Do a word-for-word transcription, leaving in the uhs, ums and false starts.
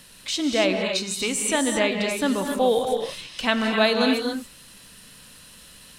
Election Day, which is this Saturday, December fourth. Cameron Whalen